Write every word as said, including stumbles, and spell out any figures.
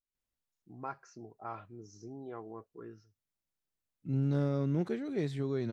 Máximo, Armzinha, alguma coisa. Não, nunca joguei esse jogo aí, não.